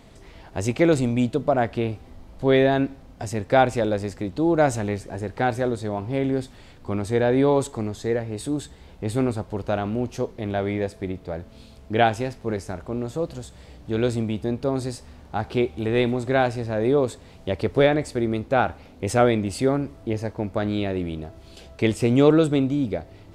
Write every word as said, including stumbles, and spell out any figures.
Así que los invito para que puedan acercarse a las Escrituras, acercarse a los Evangelios, conocer a Dios, conocer a Jesús. Eso nos aportará mucho en la vida espiritual. Gracias por estar con nosotros. Yo los invito entonces a que le demos gracias a Dios y a que puedan experimentar esa bendición y esa compañía divina. Que el Señor los bendiga.